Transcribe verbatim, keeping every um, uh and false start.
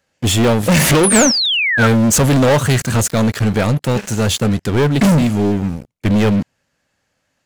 bist du ja geflogen. Ähm, so viele Nachrichten, ich kann es gar nicht beantworten. Das war dann mit der Rüebli, wo bei mir